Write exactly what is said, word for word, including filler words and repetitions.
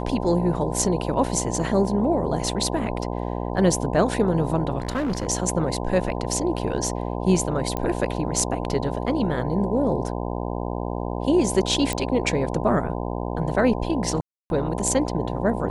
people who hold sinecure offices are held in more or less respect, and as the Belfryman of Vondervotteimittis has the most perfect of sinecures, he is the most perfectly respected of any man in the world. He is the chief dignitary of the borough, and the very pigs look to him with a sentiment of reverence.